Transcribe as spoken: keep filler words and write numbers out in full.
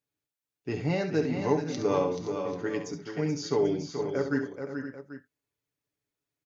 The hand that evokes love and creates a twin soul for every every every